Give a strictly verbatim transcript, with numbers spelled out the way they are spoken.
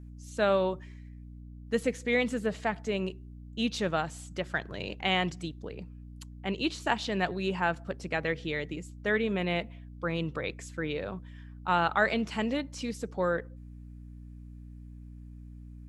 So this experience is affecting each of us differently and deeply. And each session that we have put together here, these thirty minute brain breaks for you, uh, are intended to support